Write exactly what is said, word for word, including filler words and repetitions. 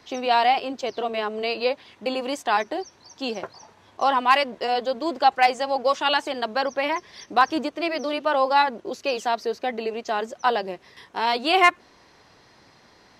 पश्चिम बिहार है, इन क्षेत्रों में हमने ये डिलीवरी स्टार्ट की है। और हमारे जो दूध का प्राइस है वो गौशाला से नब्बे रुपए है, बाकी जितनी भी दूरी पर होगा उसके हिसाब से उसका डिलीवरी चार्ज अलग है। ये है